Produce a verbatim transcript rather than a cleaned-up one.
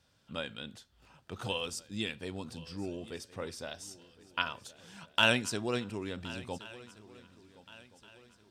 moment because, you know, they want to draw this process out. And I think so what I think Tory M Ps have gone